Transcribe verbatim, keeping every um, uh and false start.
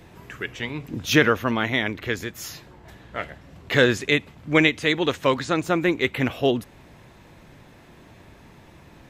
Twitching? Jitter from my hand, because it's... Okay. Because it, when it's able to focus on something, it can hold...